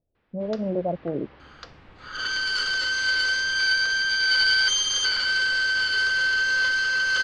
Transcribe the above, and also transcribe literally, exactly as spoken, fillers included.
Muere en un lugar público.